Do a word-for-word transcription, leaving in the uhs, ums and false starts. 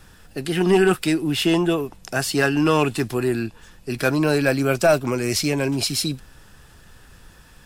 Aquellos negros que huyendo hacia el norte por el, el camino de la libertad, como le decían al Mississippi,